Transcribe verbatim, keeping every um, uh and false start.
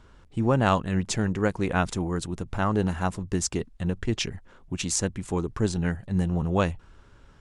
He went out and returned directly afterwards with a pound and a half of biscuit and a pitcher, which he set before the prisoner, and then went away.